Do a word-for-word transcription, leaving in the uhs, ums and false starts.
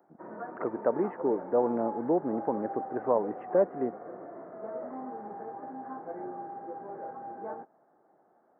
как бы табличку, довольно удобно, не помню, мне кто-то прислал из читателей.